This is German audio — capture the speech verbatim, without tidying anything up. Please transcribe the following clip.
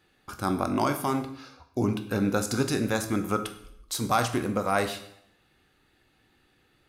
haben wir einen Neufund. Und ähm, das dritte Investment wird zum Beispiel im Bereich